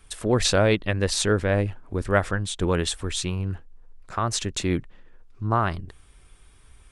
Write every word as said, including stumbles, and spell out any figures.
Foresight and this survey, with reference to what is foreseen, constitute mind.